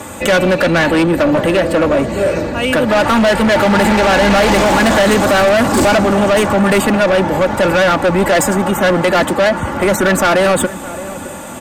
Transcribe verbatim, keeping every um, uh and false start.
क्या तुम्हें करना है तो ये भी बताऊंगा, ठीक है। चलो भाई कल बताता हूँ भाई तुम्हें अकोमोडेशन के बारे में। भाई देखो मैंने पहले ही बताया हुआ है, दोबारा बोलूँगा भाई, अकोमोडेशन का भाई बहुत चल रहा है यहाँ पे, अभी क्राइसिस की सारे घंटे का आ चुका है, ठीक है। स्टूडेंट्स आ रहे हैं और